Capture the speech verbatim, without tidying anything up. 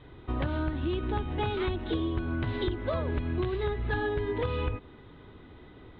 Los hitos ven aquí y ¡pum! Una sonrisa.